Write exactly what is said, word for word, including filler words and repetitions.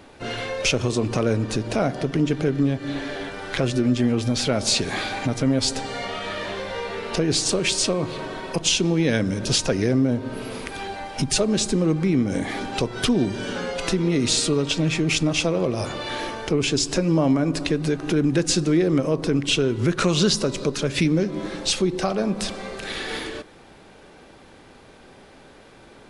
Przechodzą talenty. Tak, to będzie pewnie, każdy będzie miał z nas rację. Natomiast to jest coś, co otrzymujemy, dostajemy i co my z tym robimy, to tu, w tym miejscu zaczyna się już nasza rola. To już jest ten moment, kiedy, w którym decydujemy o tym, czy wykorzystać potrafimy swój talent,